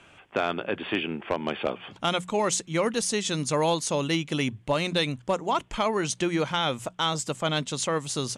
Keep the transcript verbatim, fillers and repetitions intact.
than a decision from myself. And of course, your decisions are also legally binding, but what powers do you have as the Financial Services